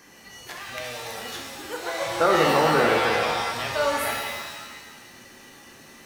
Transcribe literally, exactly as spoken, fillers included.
That was a moment right there.